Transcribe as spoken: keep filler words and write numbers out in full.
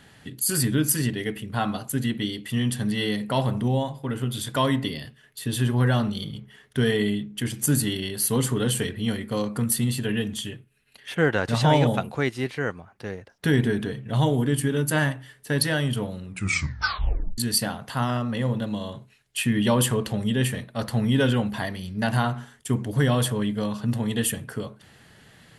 自己对自己的一个评判吧，自己比平均成绩高很多，或者说只是高一点，其实就会让你对就是自己所处的水平有一个更清晰的认知。是的，就然像一个反后，馈机制嘛，对的。对对对，然后我就觉得在在这样一种就是之下，他没有那么去要求统一的选呃统一的这种排名，那他就不会要求一个很统一的选课。